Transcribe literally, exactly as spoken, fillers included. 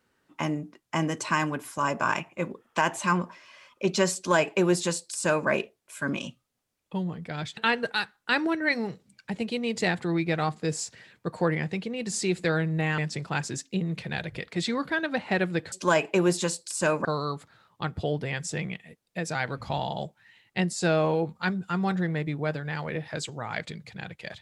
and and the time would fly by. It, that's how it just like, it was just so right for me. Oh my gosh. I, I, I'm wondering, I think you need to, after we get off this recording, I think you need to see if there are now dancing classes in Connecticut, because you were kind of ahead of the like, it was just so curve on pole dancing, as I recall. And so I'm I'm wondering maybe whether now it has arrived in Connecticut.